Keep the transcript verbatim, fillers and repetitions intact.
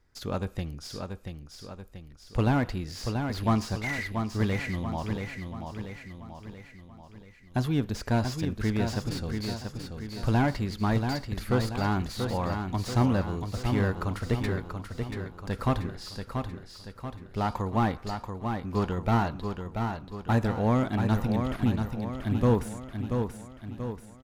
to other things, to other things, to other things. Polarities, polarities is one such polarities, one relational model, relational model, relational model, relational model. As we have discussed we in have previous discussed episodes, previous episodes polarities might, polarities at first glance, first or glance, on some level, on appear level, contradictory, contradictory, dichotomous, dichotomous, dichotomous, black or white, black or white, good or bad, good or bad, either or and nothing in between, nothing and both, and both, and both.